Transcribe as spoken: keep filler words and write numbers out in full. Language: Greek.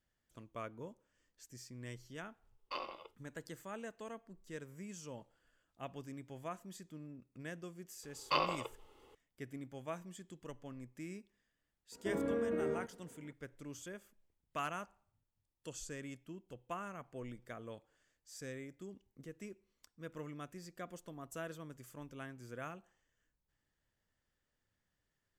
στον πάγκο. Στη συνέχεια, με τα κεφάλαια τώρα που κερδίζω από την υποβάθμιση του Νέντοβιτς σε Σμιθ και την υποβάθμιση του προπονητή, σκέφτομαι να αλλάξω τον Φιλίπ Πετρούσεφ παρά το σερί του, το πάρα πολύ καλό σερί του, γιατί με προβληματίζει κάπως το ματσάρισμα με τη front line της Real.